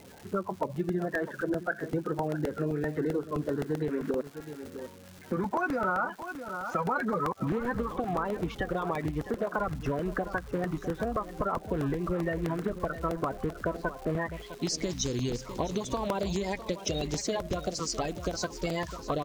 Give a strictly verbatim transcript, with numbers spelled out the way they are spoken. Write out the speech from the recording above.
इसमें आपको पबजी भी में टाइप करने पर कितनी परफॉर्मेंस देखने को मिलना है। चलिए दोस्तों हम चल देते हैं गेमिंग फ्लोर। रुको जरा सबर करो। ये है दोस्तों माय इंस्टाग्राम आईडी, जिससे जाकर आप ज्वाइन कर सकते हैं। डिस्क्रिप्शन बॉक्स पर आपको लिंक मिल जाएगी, हमसे पर्सनल बातें कर सकते हैं इसके जरिए। और दोस्तों हमारे ये है टेक चैनल, जिससे आप जाकर सब्सक्राइब कर सकते हैं और